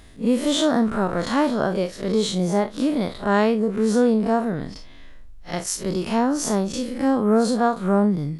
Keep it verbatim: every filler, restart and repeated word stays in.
The official and proper title of the expedition is that given it by the Brazilian government. Expedição Científica Roosevelt Rondon.